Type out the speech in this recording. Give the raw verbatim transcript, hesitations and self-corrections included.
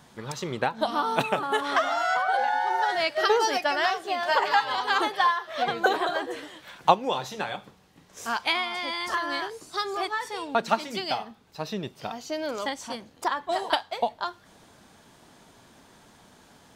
가능하십니다. 아 한 번에 끝낼 수 있잖아요. 안무 아시나요? 아, 대충은? 대충. 아, 자신 대충은. 있다. 자신 있다. 자신은 없다. 자신. 자, 어? 어? 아.